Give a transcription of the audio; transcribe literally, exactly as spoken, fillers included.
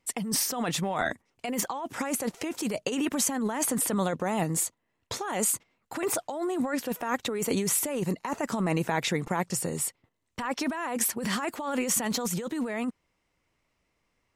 and so much more. And is all priced at fifty to eighty percent less than similar brands. Plus, Quince only works with factories that use safe and ethical manufacturing practices. Pack your bags with high-quality essentials you'll be wearing